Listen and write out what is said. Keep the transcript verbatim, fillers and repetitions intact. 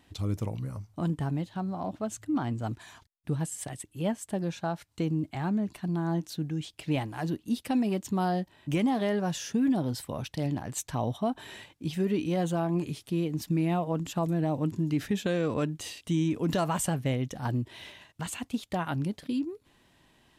Tolle Traum, ja. Und damit haben wir auch was gemeinsam. Du hast es als Erster geschafft, den Ärmelkanal zu durchqueren. Also ich kann mir jetzt mal generell was Schöneres vorstellen als Taucher. Ich würde eher sagen, ich gehe ins Meer und schaue mir da unten die Fische und die Unterwasserwelt an. Was hat dich da angetrieben?